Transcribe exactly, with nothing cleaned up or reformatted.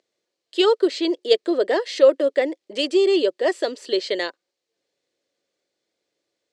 Kyokushin ఎక్కువగా Shotokan, GJ రై యొక్క సంశ్లేషణ.